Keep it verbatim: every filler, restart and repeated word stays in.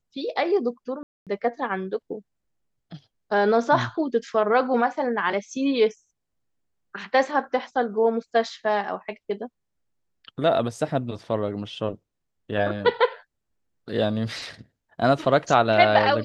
في اي دكتور من الدكاترة عندكم آه، مم. نصحكم تتفرجوا مثلا على سيريس احداثها بتحصل جوه مستشفى او حاجة كده؟ لا بس احنا بنتفرج مش شرط يعني. يعني انا اتفرجت على بحب قوي